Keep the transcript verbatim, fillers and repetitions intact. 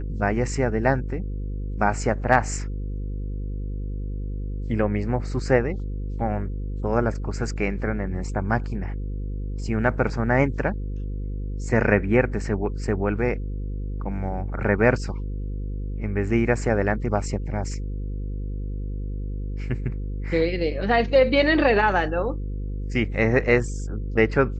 vaya hacia adelante, va hacia atrás. Y lo mismo sucede con todas las cosas que entran en esta máquina. Si una persona entra, se revierte, se, se vuelve como reverso. En vez de ir hacia adelante, va hacia atrás. O sea, es que es bien enredada, ¿no? Sí, es, es de hecho,